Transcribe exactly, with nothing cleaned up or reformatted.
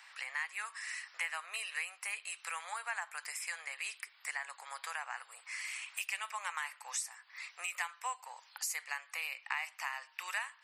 plenario de dos mil veinte y promueva la protección de Vic de la locomotora Baldwin y que no ponga más excusas, ni tampoco se plantee a esta altura